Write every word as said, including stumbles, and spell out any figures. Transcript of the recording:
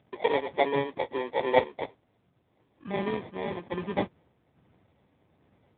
Felicidades.